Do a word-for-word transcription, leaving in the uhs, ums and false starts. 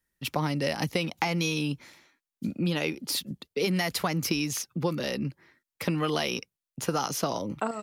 behind it. I think any, you know, in their twenties woman can relate to that song. Oh,